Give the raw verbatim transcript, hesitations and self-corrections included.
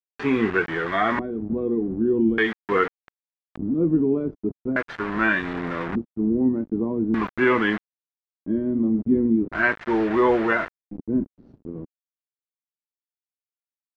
video. Now, I might have loaded real late, but nevertheless, the facts remain. You know, Mister Warmack is always in the building, and I'm giving you actual real rap events. So